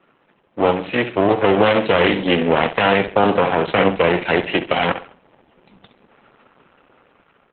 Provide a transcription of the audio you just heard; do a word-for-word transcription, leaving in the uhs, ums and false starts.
黃師傅去灣仔賢華街幫個後生仔睇貼吧。